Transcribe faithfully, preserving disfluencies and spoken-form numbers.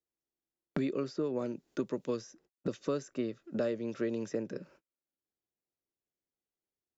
We also want to propose the first cave diving training center.